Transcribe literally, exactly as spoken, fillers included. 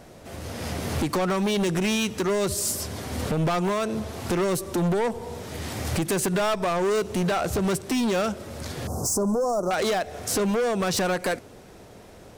Ekonomi negeri terus membangun, terus tumbuh. Kita sedar bahawa tidak semestinya semua rakyat, semua masyarakat